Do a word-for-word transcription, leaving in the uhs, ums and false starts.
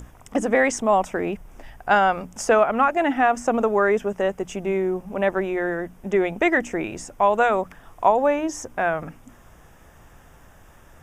It's a very small tree. Um, so I'm not going to have some of the worries with it that you do whenever you're doing bigger trees, although always um,